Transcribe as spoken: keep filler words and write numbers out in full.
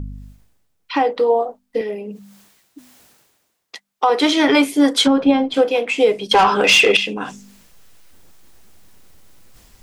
太多，对。哦，就是类似秋天，秋天去也比较合适，是吗？